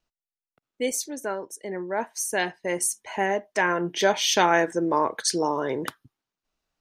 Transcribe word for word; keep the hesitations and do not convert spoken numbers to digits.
This results in a rough surface pared down just shy of the marked line.